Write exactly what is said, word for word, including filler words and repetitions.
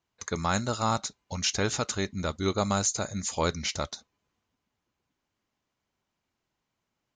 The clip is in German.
Gemeinderat und stellvertretender Bürgermeister in Freudenstadt.